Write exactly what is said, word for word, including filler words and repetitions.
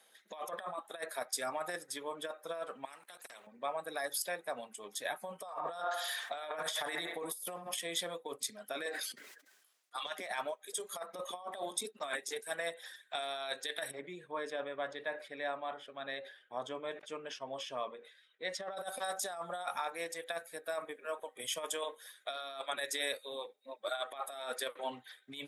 কতটা মাত্রায় খাচ্ছি, আমাদের জীবনযাত্রার মানটা কেমন বা আমাদের লাইফস্টাইল কেমন চলছে। এখন তো আমরা মানে শারীরিক পরিশ্রম সেই হিসেবে করছি না, তাহলে আমাকে এমন কিছু খাদ্য খাওয়াটা উচিত নয় যেখানে আহ যেটা হেভি হয়ে যাবে বা যেটা খেলে আমার মানে হজমের জন্য সমস্যা হবে। এছাড়া দেখা যাচ্ছে আমরা আগে যেটা খেতাম বিভিন্ন রকম ভেষজ আহ মানে যে ও, আহ, পাতা যেমন নিম